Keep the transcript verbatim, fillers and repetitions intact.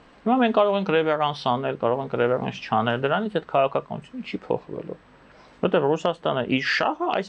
Հիմա մենք կարող ենք ռևերանս անել, կարող ենք ռևերանս չանել, դրանից այդ քաղաքականությունը չի փոխվելու։ Որտեղ Ռուսաստանը իր շահը այս